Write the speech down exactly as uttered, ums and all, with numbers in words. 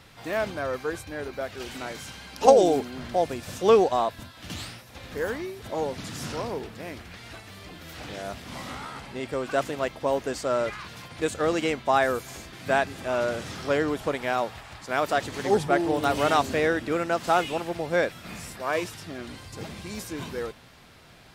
Damn, that reverse nair to backer was nice. Oh, homie flew up. Parry? Oh, too slow. Dang. Yeah. Nico has definitely like quelled this uh this early game fire that uh, Larry was putting out. So now it's actually pretty Ooh. respectful. And that run off fair, doing enough times, one of them will hit. Sliced him to pieces there.